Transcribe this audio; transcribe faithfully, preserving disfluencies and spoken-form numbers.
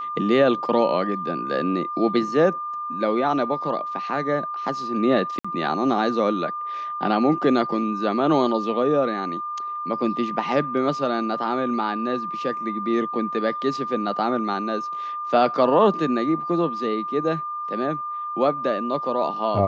اللي هي القراءة جدا، لأن وبالذات لو يعني بقرأ في حاجة حاسس إن هي هتفيدني. يعني أنا عايز أقول لك، أنا ممكن أكون زمان وأنا صغير يعني ما كنتش بحب مثلا ان اتعامل مع الناس بشكل كبير، كنت بتكسف ان اتعامل مع الناس. فقررت ان اجيب كتب زي كده، تمام، وابدا ان اقراها.